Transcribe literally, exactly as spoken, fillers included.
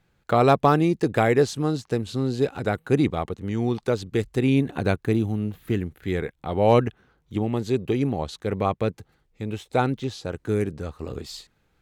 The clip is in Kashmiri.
کالا پانی تہٕ گایڑس منٛز تٔمۍ سٕنٛزِ اداکٲری باپتھ میوٗل تس بہترین اداکٲری ہُنٛد فلم فیئر ایوارڈ، یِمو منٛزٕ دۄیِم آسکر باپتھ ہندوستانچہِ سرکٲرۍ دٲخلہٕ ٲسۍ۔